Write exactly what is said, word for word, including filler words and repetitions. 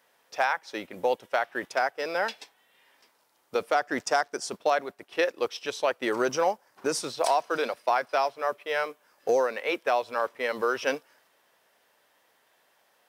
tack, so you can bolt a factory tack in there. The factory tack that's supplied with the kit looks just like the original. This is offered in a five thousand R P M or an eight thousand R P M version.